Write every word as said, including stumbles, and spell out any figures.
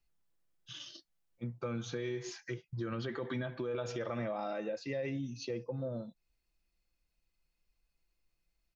Entonces, eh, yo no sé qué opinas tú de la Sierra Nevada. Ya sí hay, sí hay como,